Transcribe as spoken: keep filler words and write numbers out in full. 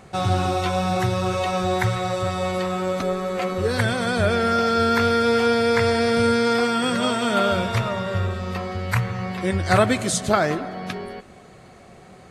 In Arabic style,